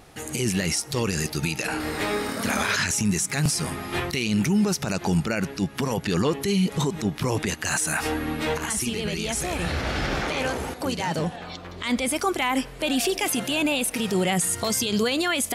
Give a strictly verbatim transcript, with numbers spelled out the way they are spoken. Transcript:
Es la historia de tu vida. Trabajas sin descanso. Te enrumbas para comprar tu propio lote o tu propia casa. Así, Así debería ser. Pero cuidado. Antes de comprar, verifica si tiene escrituras o si el dueño está